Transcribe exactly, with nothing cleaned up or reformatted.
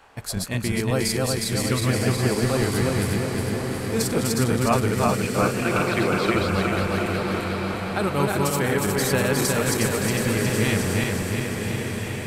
Access N B A license. This doesn't really bother me. I don't know if it's fair if it says that again.